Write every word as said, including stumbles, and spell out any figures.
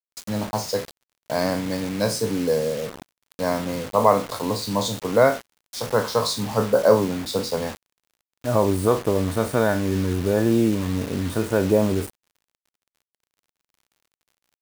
إن أنا حاسك من الناس اللي يعني طبعا أنت خلصت المواسم كلها، شكلك شخص محب قوي للمسلسل يعني. اه بالظبط، هو المسلسل يعني بالنسبة لي يعني المسلسل جامد